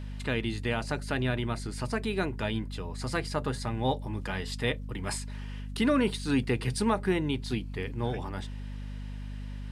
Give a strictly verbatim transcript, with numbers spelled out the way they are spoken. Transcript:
市会理事で浅草にあります佐々木眼科院長佐々木聡さんをお迎えしております。昨日に引き続いて結膜炎についてのお話、はい